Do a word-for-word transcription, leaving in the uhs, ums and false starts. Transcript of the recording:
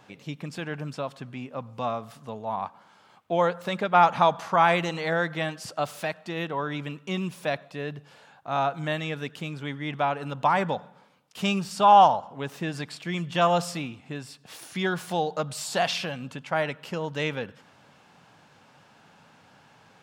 He considered himself to be above the law. Or think about how pride and arrogance affected or even infected uh, many of the kings we read about in the Bible. King Saul, with his extreme jealousy, his fearful obsession to try to kill David.